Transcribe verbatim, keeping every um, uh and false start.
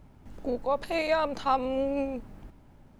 กูก็พยายามทำ